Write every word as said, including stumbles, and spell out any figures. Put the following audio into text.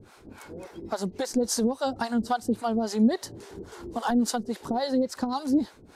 Also bis letzte Woche einundzwanzig Mal war sie mit und einundzwanzig Preise, jetzt kam sie